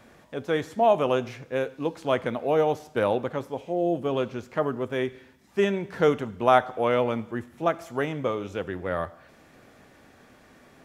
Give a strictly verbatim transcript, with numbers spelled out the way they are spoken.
It's a small village. It looks like an oil spill because the whole village is covered with a thin coat of black oil and reflects rainbows everywhere.